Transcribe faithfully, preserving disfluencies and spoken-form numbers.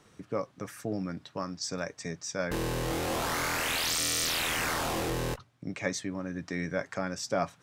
we've got the formant one selected, so in case we wanted to do that kind of stuff.